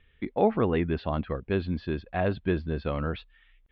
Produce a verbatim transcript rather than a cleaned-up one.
We overlay this onto our businesses as business owners.